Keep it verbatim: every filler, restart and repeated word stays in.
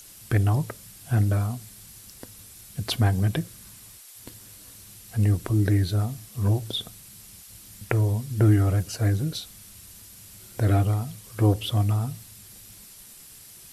pin out, and uh, it's magnetic. And you pull these uh, ropes to do your exercises. There are uh, ropes on uh,